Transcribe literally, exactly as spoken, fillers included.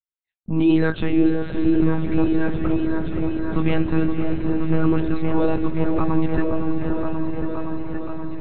Nie inaczej co więcej, myślę, że nie